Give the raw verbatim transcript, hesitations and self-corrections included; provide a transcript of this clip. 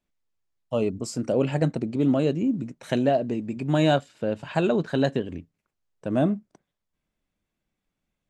طيب بص، انت اول حاجه انت بتجيب الميه دي، بتخليها ب- بتجيب ميه في في حله وتخليها تغلي. تمام.